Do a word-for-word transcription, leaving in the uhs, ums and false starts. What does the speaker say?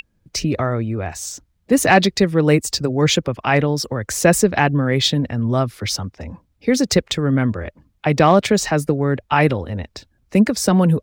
T R O U S. This adjective relates to the worship of idols or excessive admiration and love for something. Here's a tip to remember it. Idolatrous has the word idol in it. Think of someone who